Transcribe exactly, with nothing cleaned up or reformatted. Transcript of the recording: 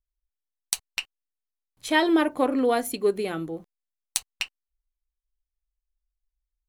Chal mar kor lwasi godhiambo